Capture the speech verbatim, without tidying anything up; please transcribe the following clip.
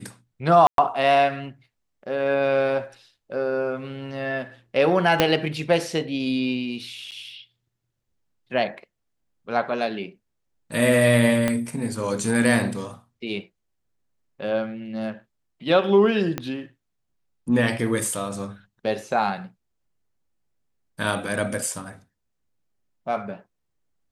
No, ehm, eh, ehm, eh, è una delle principesse di Shrek, quella, quella lì. Eh, che ne so, Cenerentola. Sì. Ehm, Pierluigi Neanche questa la so. Bersani. Eh, vabbè, era Bersani. Vabbè.